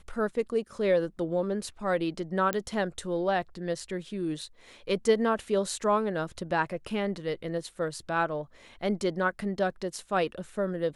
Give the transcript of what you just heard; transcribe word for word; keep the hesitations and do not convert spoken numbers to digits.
perfectly clear that the Woman's Party did not attempt to elect Mister Hughes. It did not feel strong enough to back a candidate in its first battle, and did not conduct its fight affirmatively.